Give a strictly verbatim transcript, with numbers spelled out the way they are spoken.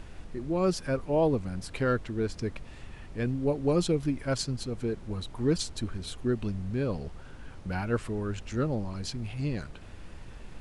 It was, at all events, characteristic, and what was of the essence of it was grist to his scribbling mill, matter for his journalizing hand.